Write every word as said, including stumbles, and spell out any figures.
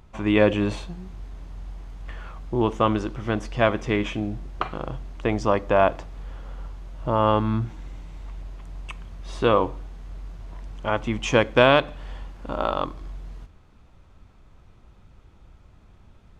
for the edges. Rule of thumb is it prevents cavitation, uh, things like that. Um, so after you've checked that, um,